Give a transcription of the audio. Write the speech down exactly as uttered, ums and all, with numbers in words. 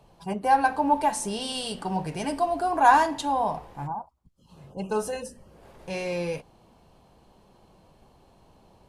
La gente habla como que así, como que tienen como que un rancho. Ajá. Entonces, eh,